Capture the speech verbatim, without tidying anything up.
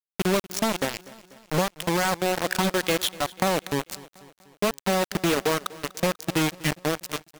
He was Sunday, not to ravel a congregation of politics, but called to be a work of necessity and mercy.